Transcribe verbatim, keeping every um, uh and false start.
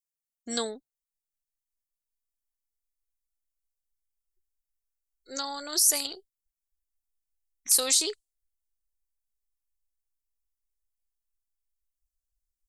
No, no, no sé. Sushi,